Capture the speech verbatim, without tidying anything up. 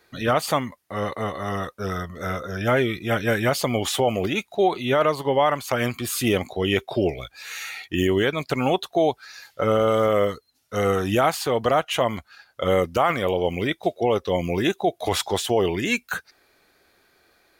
Ja sam, ja, ja, ja sam u svom liku i ja razgovaram sa en pi si-em koji je cool. I u jednom trenutku ja se obraćam Danielovom liku, Kuletovom liku, ko, ko svoj lik,